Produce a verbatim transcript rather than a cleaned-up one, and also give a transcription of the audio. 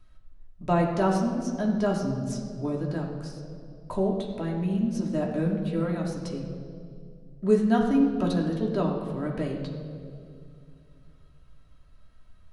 By dozens and dozens were the ducks, caught by means of their own curiosity, with nothing but a little dog for a bait.